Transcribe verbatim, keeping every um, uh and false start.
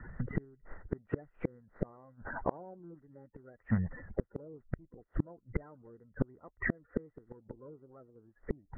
attitude, the gesture and song all moved in that direction. The flow of people smote downward until the upturned faces were below the level of his feet.